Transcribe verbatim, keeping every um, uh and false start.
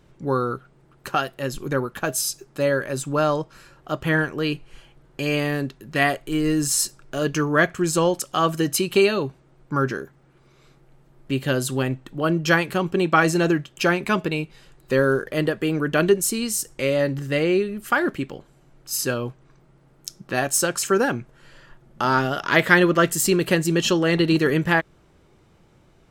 were cut as there were cuts there as well, apparently, and that is a direct result of the T K O merger. Because when one giant company buys another giant company, there end up being redundancies and they fire people. So that sucks for them. Uh, I kind of would like to see Mackenzie Mitchell land at either Impact